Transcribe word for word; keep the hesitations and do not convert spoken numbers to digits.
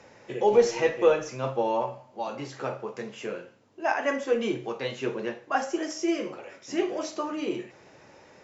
it always happen Singapore. Wow, this guy potential. Like Adam Suhaili, potential, potential, but still the same, same old story.